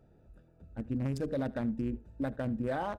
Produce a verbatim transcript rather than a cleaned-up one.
Aquí nos dice que la, canti la cantidad